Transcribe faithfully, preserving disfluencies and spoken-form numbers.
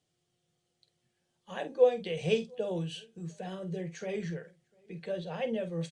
I'm going to hate those who found their treasure, because I never